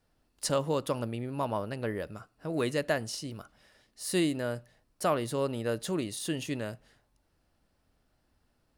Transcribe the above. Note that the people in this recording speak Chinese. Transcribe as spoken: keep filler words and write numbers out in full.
车祸撞得明明冒冒的那个人嘛，他危在旦夕嘛，所以呢，照理说你的处理顺序呢，